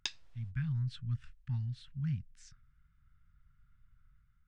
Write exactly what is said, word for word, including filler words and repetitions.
A balance with false weights.